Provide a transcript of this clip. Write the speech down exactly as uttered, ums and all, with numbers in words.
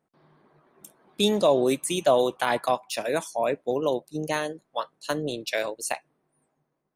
邊個會知道大角嘴海寶路邊間雲吞麵最好食